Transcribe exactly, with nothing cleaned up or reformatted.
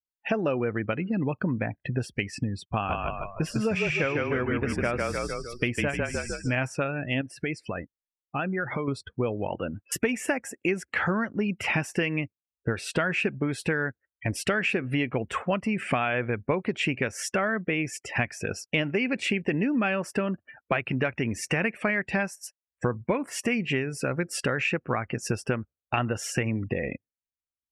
Hello everybody and welcome back to the Space News Pod. This is a show where we discuss SpaceX, NASA, and spaceflight. I'm your host, Will Walden. SpaceX is currently testing their Starship booster and Starship Vehicle twenty-five at Boca Chica Starbase, Texas, and they've achieved a new milestone by conducting static fire tests for both stages of its Starship rocket system on the same day.